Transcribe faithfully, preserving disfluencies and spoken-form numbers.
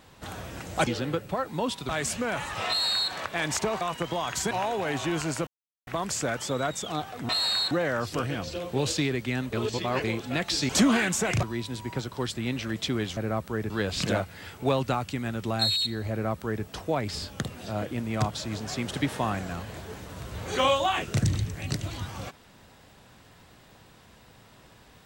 But part most of the by Smith and Stoke off the block. Always uses the bump set, so that's uh, rare for him. We'll see it again. Next season. Two-hand set. The reason is because, of course, the injury to his headed operated wrist. Yeah. Uh, well documented last year. Had it operated twice uh, in the offseason. Seems to be fine now. Go light.